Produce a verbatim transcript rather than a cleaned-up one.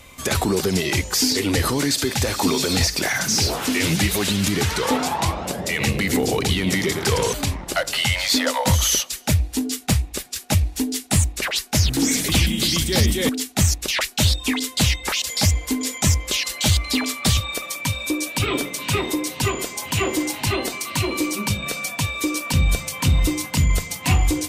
Espectáculo de mix, el mejor espectáculo de mezclas, en vivo y en directo, en vivo y en directo. Aquí iniciamos. D J